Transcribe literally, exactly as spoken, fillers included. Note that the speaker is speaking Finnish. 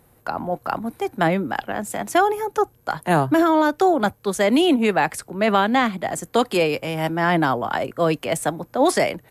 mukaan, mutta nyt mä ymmärrän sen. Se on ihan totta. Joo. Mehän ollaan tuunattu se niin hyväksi, kun me vaan nähdään se. Toki ei, eihän me aina olla oikeassa, mutta usein